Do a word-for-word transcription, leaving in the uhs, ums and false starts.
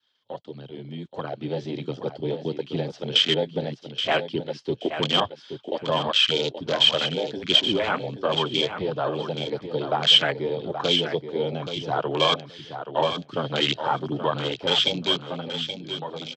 atomerőmű korábbi vezérigazgatója volt a kilencvenes években, egy elképesztő koponya, hatalmas tudással rendelkezik, és ő elmondta, hogy például az energetikai válság okai azok nem kizárólag az ukrajnai háborúban keresendők, hanem maga is